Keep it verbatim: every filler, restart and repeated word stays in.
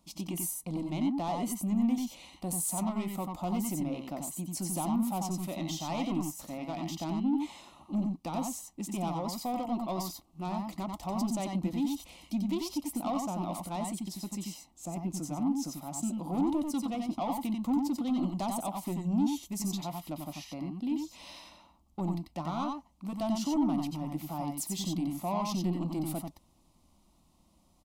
wichtiges Element da ist, nämlich das Summary for Policymakers, die Zusammenfassung für Entscheidungsträger, entstanden. Und das ist die Herausforderung aus na, knapp tausend Seiten Bericht, die wichtigsten Aussagen auf dreißig bis vierzig Seiten zusammenzufassen, runterzubrechen, auf den Punkt zu bringen und das auch für Nichtwissenschaftler verständlich. Und da wird dann schon manchmal gefeilt zwischen den Forschenden und den Vertretern